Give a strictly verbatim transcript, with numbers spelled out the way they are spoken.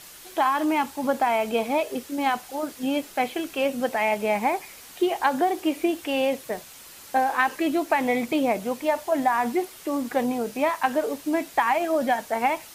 star में आपको बताया गया है, इसमें आपको ये स्पेशल केस बताया गया है कि अगर किसी केस आपकी जो पेनल्टी है जो कि आपको लार्जेस्ट चूज करनी होती है, अगर उसमें टाई हो जाता है